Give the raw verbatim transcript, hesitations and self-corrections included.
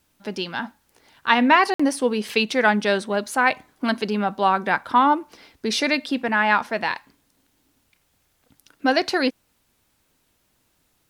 lymphedema. I imagine this will be featured on Joe's website, lymphedema blog dot com. Be sure to keep an eye out for that. Mother Teresa